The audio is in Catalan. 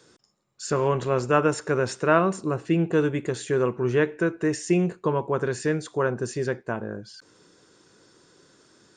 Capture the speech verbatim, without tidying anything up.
Segons les dades cadastrals, la finca d'ubicació del projecte té cinc coma quatre-cents quaranta-sis hectàrees.